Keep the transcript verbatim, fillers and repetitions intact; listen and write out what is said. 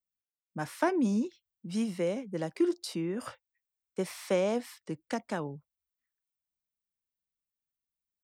Ma famille vivait de la culture des fèves de cacao.